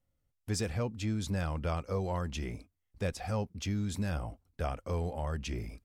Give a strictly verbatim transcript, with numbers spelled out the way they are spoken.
Visit help jews now dot org. That's help jews now dot org.